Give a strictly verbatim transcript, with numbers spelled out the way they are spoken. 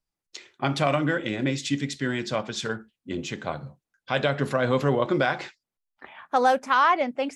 I'm Todd Unger, A M A's Chief Experience Officer in Chicago. Hi, Doctor Fryhofer, welcome back. Hello, Todd, and thanks